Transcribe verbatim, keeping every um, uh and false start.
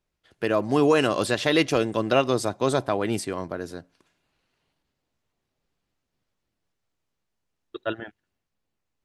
Pero muy bueno, o sea, ya el hecho de encontrar todas esas cosas está buenísimo, me parece. Totalmente.